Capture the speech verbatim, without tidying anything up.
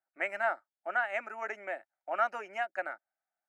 ᱢᱮᱜᱷᱱᱟ ᱚᱱᱟ ᱮᱢ ᱨᱩᱣᱟᱹᱲᱤᱧ ᱢᱮ, ᱚᱱᱟ ᱫᱚ ᱤᱧᱟᱹᱜ ᱠᱟᱱᱟ।